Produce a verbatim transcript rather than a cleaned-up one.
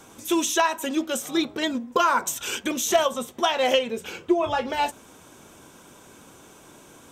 Two shots and you can sleep in box. Them shells are splatter haters. Do it like mass.